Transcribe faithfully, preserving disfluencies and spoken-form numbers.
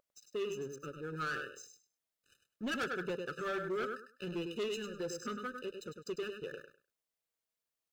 phases of your lives. Never forget the hard work and the occasional discomfort it took to get here.